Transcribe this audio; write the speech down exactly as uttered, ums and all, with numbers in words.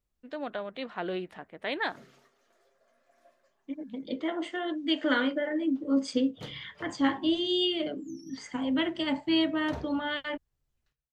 কিন্তু মোটামুটি ভালোই থাকে, তাই না? হ্যাঁ, হ্যাঁ, এটা অবশ্য দেখলাম, এই কারণেই বলছি। আচ্ছা, এই সাইবার ক্যাফে বা তোমার